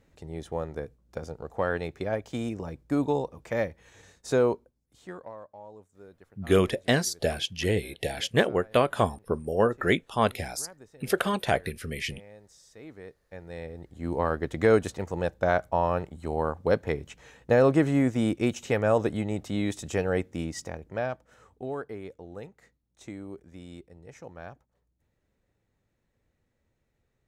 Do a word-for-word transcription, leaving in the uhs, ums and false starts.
You can use one that doesn't require an A P I key like Google. Okay. So here are all of the different... Go to s dash j dash network dot com for more great podcasts and for contact information. And save it, and then you are good to go. Just implement that on your web page. Now it'll give you the H T M L that you need to use to generate the static map, or a link to the initial map.